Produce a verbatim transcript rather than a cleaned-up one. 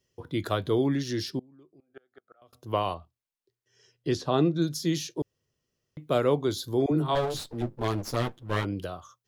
auch die katholische Schule untergebracht war. Es handelt sich um ein barockes Wohnhaus mit Mansardwalmdach.